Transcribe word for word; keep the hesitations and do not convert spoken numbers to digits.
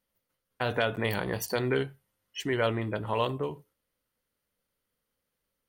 Eltelt néhány esztendő, s mivel minden halandó